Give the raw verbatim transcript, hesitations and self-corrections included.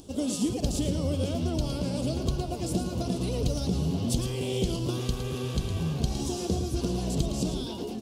Because you gotta share with everyone. So the motherfucker stop by the name. You're like, tiny on my